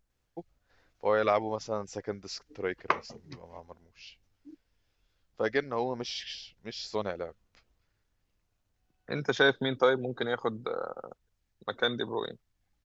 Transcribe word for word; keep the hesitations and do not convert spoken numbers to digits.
فهو يلعبوا مثلا سكند سترايكر مثلا يبقى مع مرموش. فاجن هو مش مش صانع لعب. انت شايف مين طيب ممكن ياخد آه، مكان دي بروين؟